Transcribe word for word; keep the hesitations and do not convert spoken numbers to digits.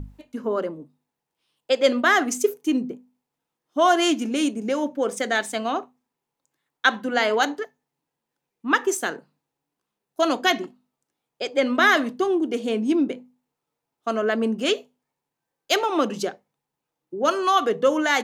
hoore mum eɗen mbaawi siftinde hooreeji leydi Léopold Sédar Senghor, Abdoulaye Wade, Macky Sall kono kadi eɗen mbaawi tongude heen yimɓe hono Lamine Gueye e Mamadou Dia wonnooɓe dowlaaji